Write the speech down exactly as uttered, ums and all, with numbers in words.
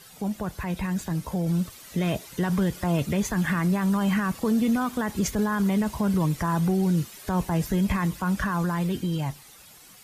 ความปลอดภัยทางสังคมและระเบิดแตกได้สังหารอย่างน้อยห้าคนอยู่นอกรัฐอิสลามในนครหลวงกาบูลต่อไปเชิญทานฟังข่าวรายละเอียด